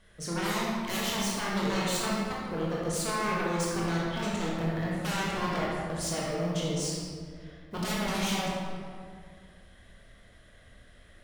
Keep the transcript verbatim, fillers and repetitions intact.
So when ashes from the ledge sunk quickly, but the soil rays could not penetrate them and fell to a depth of several inches. The demolition